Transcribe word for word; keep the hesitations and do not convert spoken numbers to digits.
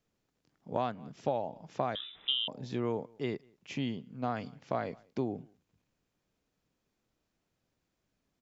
one four five zero eight three nine five two